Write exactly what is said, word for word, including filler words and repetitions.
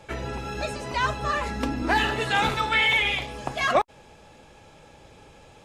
Missus Doubtfire! Help is on the way!